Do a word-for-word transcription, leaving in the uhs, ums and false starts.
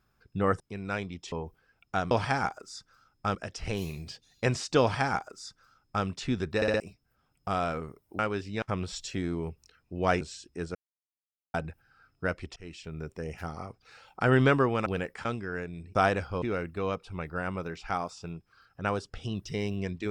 North in ninety-two um, still has um, attained and still has um, to the day. Uh, when I was young, comes to whites is a bad reputation that they have. I remember when I went at Kunger in Idaho, I would go up to my grandmother's house and, and I was painting and doing